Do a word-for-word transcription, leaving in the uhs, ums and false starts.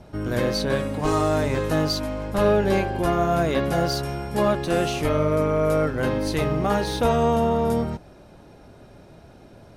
Blessed quietness, holy quietness, what assurance in my soul.